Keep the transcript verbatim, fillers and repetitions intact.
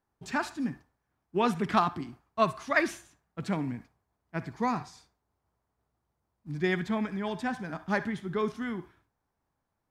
Old Testament was the copy of Christ's atonement at the cross. In the Day of Atonement in the Old Testament, the high priest would go through